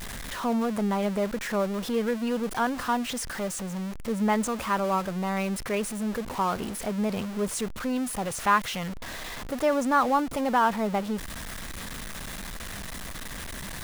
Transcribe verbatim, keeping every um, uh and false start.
Homewood the night of their betrothal, he had reviewed with unconscious criticism his mental catalogue of Marian's graces and good qualities, admitting, with supreme satisfaction, that there was not one thing about her that he